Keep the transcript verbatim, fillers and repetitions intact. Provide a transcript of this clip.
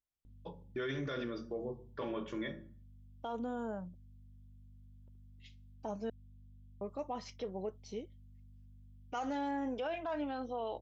어? 여행 다니면서 먹었던 것 중에? 나는, 나는 뭘까? 맛있게 먹었지? 나는 여행 다니면서